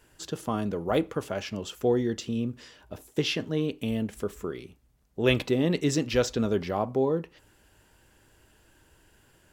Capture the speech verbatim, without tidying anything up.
to find the right professionals for your team efficiently and for free. LinkedIn isn't just another job board.